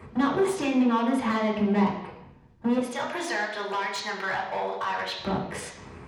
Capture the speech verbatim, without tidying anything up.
Notwithstanding all this havoc and wreck, we have still preserved a large number of old Irish books.